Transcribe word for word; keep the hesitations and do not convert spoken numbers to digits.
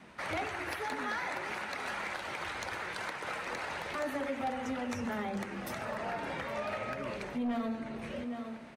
Thank you so much. How's everybody doing tonight? You know, you know.